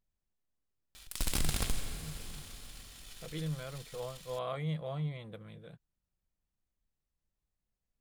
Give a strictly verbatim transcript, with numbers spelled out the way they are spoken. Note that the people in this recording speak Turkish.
Ya bilmiyorum ki o, o oyun, oyun yayında mıydı?